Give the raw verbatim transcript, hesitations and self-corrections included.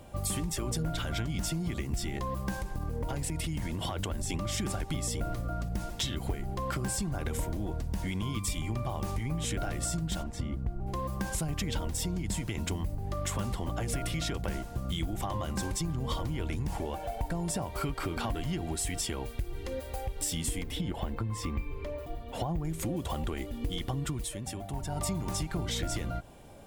全球将产生一千亿连接 I C T 云化转型势在必行，智慧可信赖的服务与你一起拥抱云时代新商机。在这场千亿巨变中，传统的 I C T 设备已无法满足金融行业灵活、高效和可靠的业务需求，急需替换更新。华为服务团队已帮助全球多家金融机构实现